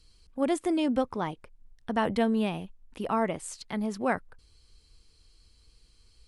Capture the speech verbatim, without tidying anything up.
What is the new book like about Daumier, the artist, and his work?